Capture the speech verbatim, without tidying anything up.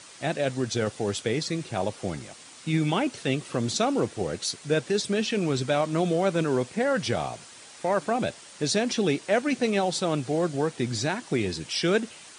at Edwards Air Force Base in California. You might think from some reports that this mission was about no more than a repair job. Far from it. Essentially, everything else on board worked exactly as it should,